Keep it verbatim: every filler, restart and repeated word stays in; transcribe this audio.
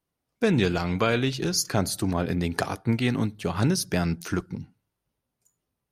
Wenn dir langweilig ist, kannst du mal in den Garten gehen und Johannisbeeren pflücken.